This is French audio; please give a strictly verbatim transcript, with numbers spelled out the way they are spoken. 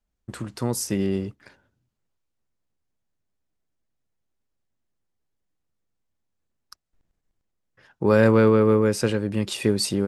Tout le temps, c'est... Ouais, ouais, ouais, ouais, ouais, ça j'avais bien kiffé aussi. Ouais.